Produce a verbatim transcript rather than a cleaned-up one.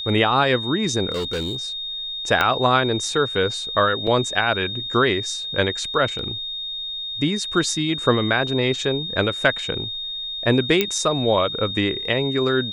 When the eye of reason opens, to outline and surface are at once added grace and expression. These proceed from imagination and affection, and abate somewhat of the angular